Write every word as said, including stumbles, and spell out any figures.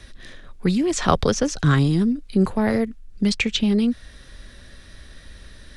"Were you as helpless as I am?" inquired Mister Channing.